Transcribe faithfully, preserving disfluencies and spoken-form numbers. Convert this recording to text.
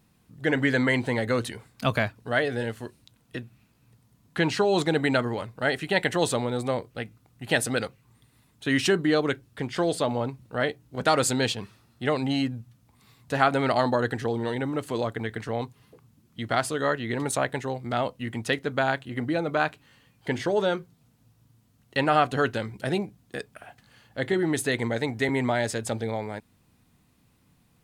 going to be the main thing I go to. Okay. Right? And then if we're, it, control is going to be number one, right? If you can't control someone, there's no, like, you can't submit them. So you should be able to control someone, right, without a submission. You don't need to have them in an armbar to control them. You don't need them in a footlock to control them. You pass their guard, you get them in side control, mount, you can take the back, you can be on the back, control them, and not have to hurt them. I think, it, I could be mistaken, but I think Damian Maia said something along the line.